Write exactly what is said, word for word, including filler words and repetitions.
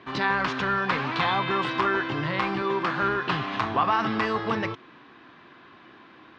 Tires turning, cowgirls flirting, hangover hurting, while by the milk when the